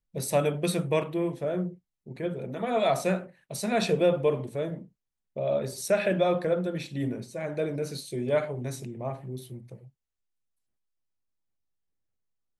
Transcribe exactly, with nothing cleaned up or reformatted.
بس هننبسط برضه فاهم وكده. انما اصل اصل احنا شباب برضه فاهم. فالساحل بقى والكلام ده مش لينا، الساحل ده للناس السياح والناس اللي معاها فلوس وانت.